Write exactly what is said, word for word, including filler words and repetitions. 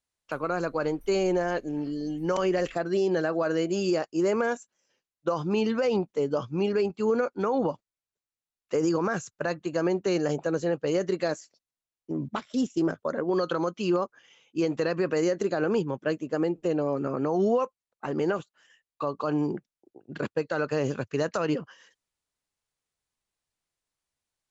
¿te acordás? La cuarentena, no ir al jardín, a la guardería y demás. dos mil veinte, dos mil veintiuno no hubo. Te digo más, prácticamente en las internaciones pediátricas bajísimas por algún otro motivo, y en terapia pediátrica lo mismo, prácticamente no, no, no hubo, al menos con, con respecto a lo que es respiratorio.